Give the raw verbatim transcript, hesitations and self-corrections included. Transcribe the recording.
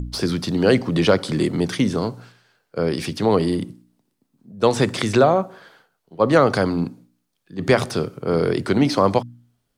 ces outils numériques, ou déjà qu'ils les maîtrisent. Hein. Euh, effectivement, et dans cette crise-là, on voit bien quand même les pertes euh, économiques sont importantes.